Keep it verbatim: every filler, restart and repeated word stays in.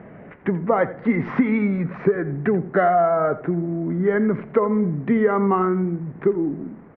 Dva tisíce dukátů jen v tom diamantu.